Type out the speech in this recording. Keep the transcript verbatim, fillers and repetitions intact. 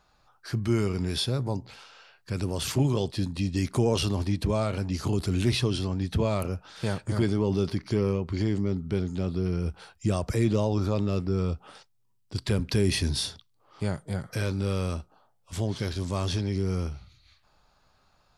gebeuren is. Hè? Want kijk, er was vroeger al die, die decors er nog niet waren, die grote lichtshows er nog niet waren. Ja, ik ja. weet nog wel dat ik uh, op een gegeven moment ben ik naar de Jaap Edal gegaan, naar de, de Temptations. Ja, ja. En uh, dat vond ik echt een waanzinnige